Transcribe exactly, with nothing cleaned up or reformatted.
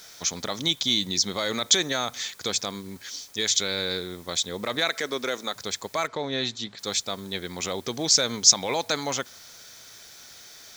koszą trawniki, inni zmywają naczynia, ktoś tam jeszcze właśnie obrabiarkę do drewna, ktoś koparką jeździ, ktoś tam, nie wiem, może autobusem, samolotem może